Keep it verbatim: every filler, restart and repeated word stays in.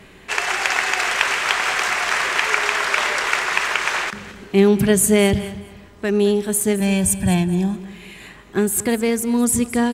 É um prazer para mim receber esse prêmio. Escrever música